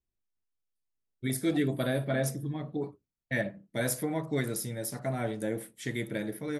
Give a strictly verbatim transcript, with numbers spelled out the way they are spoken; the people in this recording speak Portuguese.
Por isso que eu digo, pare- parece que foi uma coisa. É, parece que foi uma coisa assim, né? Sacanagem. Daí eu cheguei pra ela e falei,